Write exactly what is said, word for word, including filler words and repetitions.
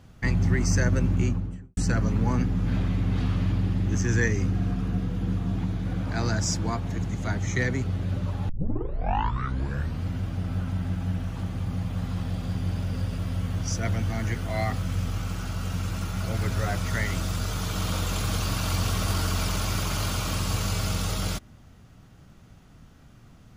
nine three seven, eight two seven one. This is a L S swap fifty-five Chevy. seven hundred R overdrive training.